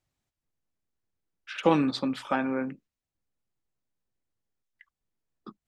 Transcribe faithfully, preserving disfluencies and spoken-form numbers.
Schon so einen freien Willen.